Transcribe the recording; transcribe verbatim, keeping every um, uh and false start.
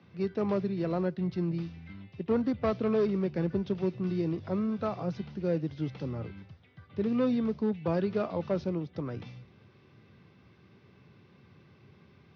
గీతామాధురి ఎలా నటించింది, ఎటువంటి పాత్రలో ఈమె కనిపించబోతుంది అని అంతా ఆసక్తిగా ఎదురు చూస్తున్నారు. తెలుగులో ఈమెకు భారీగా అవకాశాలు వస్తున్నాయి.